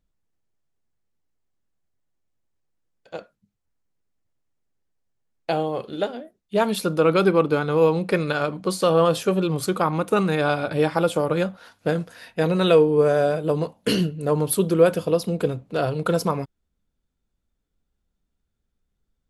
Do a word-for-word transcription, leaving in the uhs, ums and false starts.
اه لا يعني مش للدرجه دي برضو، يعني هو ممكن آه، بص هو شوف الموسيقى عامه هي هي حاله شعوريه، فاهم؟ يعني انا لو آه، لو م- لو مبسوط دلوقتي خلاص ممكن أت- آه، ممكن اسمع